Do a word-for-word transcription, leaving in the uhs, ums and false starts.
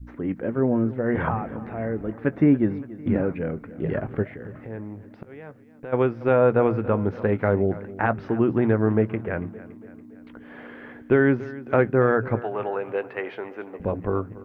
sleep. Everyone is very hot and tired. Like, fatigue is yeah. no joke. Yeah, yeah, for sure. And so, yeah, that was, uh, that was a dumb mistake I will absolutely never make again. There's, uh, there are a couple little indentations in the bumper